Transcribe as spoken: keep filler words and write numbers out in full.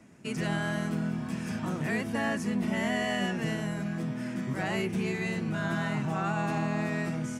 done on earth as in heaven, right here in my heart.